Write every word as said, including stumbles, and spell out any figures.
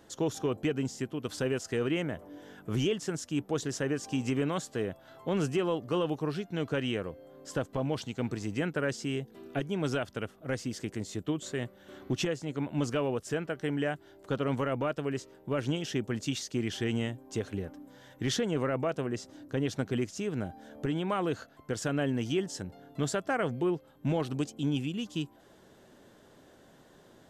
Псковского пединститута в советское время, в ельцинские и послесоветские девяностые он сделал головокружительную карьеру, став помощником президента России, одним из авторов Российской Конституции, участником мозгового центра Кремля, в котором вырабатывались важнейшие политические решения тех лет. Решения вырабатывались, конечно, коллективно, принимал их персонально Ельцин, но Саттаров был, может быть, и не великий,